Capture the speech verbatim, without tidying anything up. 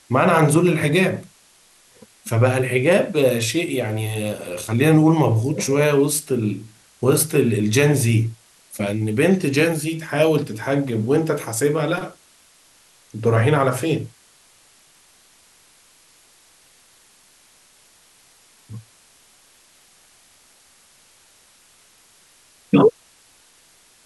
منع نزول الحجاب. فبقى الحجاب شيء يعني خلينا نقول مبغوط شويه وسط ال... وسط ال- الجنزي. فان بنت جنزي تحاول تتحجب وانت تحاسبها، لا، انتوا رايحين على فين؟